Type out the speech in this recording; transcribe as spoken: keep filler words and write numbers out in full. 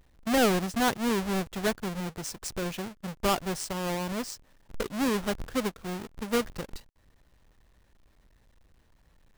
No, it is not you who have directly made this exposure, and brought this sorrow on us, but you hypocritically provoked it.